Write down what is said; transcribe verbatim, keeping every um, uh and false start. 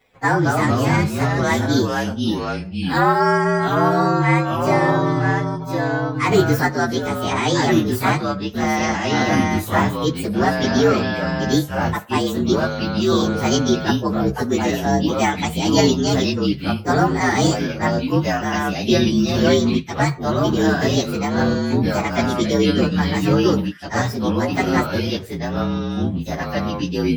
Atau misalnya satu lagi, oh macam-macam. Ada itu suatu aplikasi A I yang bisa transkrip sebuah video. Jadi apa yang di video, misalnya di platform YouTube itu tinggal kasih aja linknya gitu. Tolong A I rangkum video ini apa video itu yang sedang membicarakan di video itu. Langsung tuh langsung dibuatkan transkrip yang sedang membicarakan di video itu.